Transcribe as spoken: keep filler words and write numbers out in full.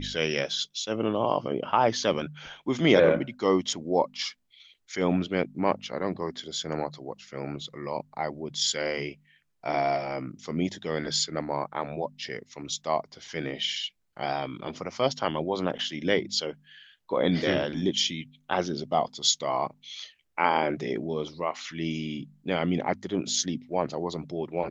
You say yes, seven and a half, high seven. With me, yeah. I don't really go to watch films much. I don't go to the cinema to watch films a lot. I would say um, for me to go in the cinema and watch it from start to finish, um, and for the first time, I wasn't actually late. So got in there literally as it's about to start. And it was roughly, no, I mean, I didn't sleep once. I wasn't bored once.